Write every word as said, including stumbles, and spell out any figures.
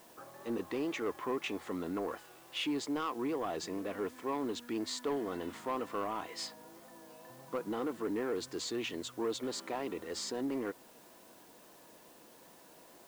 and the danger approaching from the north, she is not realizing that her throne is being stolen in front of her eyes. But none of Rhaenyra's decisions were as misguided as sending her